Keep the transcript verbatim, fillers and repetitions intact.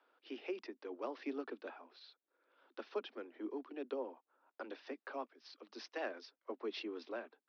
He hated the wealthy look of the house, the footman who opened the door, and the thick carpets of the stairs up which he was led.